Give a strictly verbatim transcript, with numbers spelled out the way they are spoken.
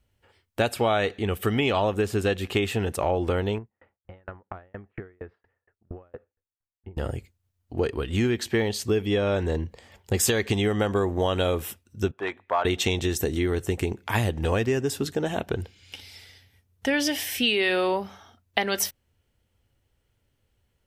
that's why, you know, for me, all of this is education. It's all learning. And I'm, I am curious what, you know, like what, what you experienced, Livia. And then like, Sarah, can you remember one of the big body changes that you were thinking, I had no idea this was going to happen? There's a few. And what's